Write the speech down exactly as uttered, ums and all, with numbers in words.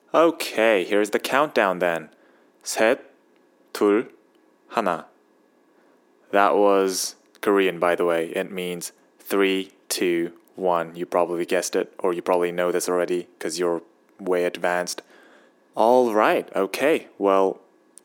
Okay, here's the countdown then. 셋, 둘, 하나. That was Korean, by the way. It means three, two, one. You probably guessed it, or you probably know this already because you're way advanced. All right, okay. Well,